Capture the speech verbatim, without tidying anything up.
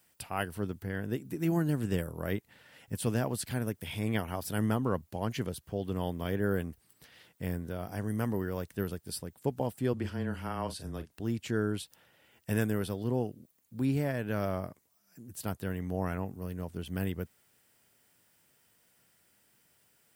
photographer, the parent, they they were never there, right? And so that was kind of like the hangout house. And I remember a bunch of us pulled an all-nighter, and and uh, I remember we were like, there was like this like football field behind our house and like bleachers. And then there was a little, we had, uh, it's not there anymore. I don't really know if there's many, but